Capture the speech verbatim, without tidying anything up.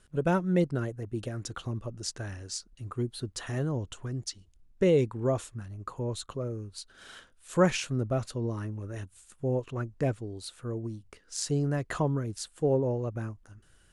At about midnight they began to clump up the stairs, in groups of ten or twenty. Big, rough men in coarse clothes, fresh from the battle line where they had fought like devils for a week, seeing their comrades fall all about them.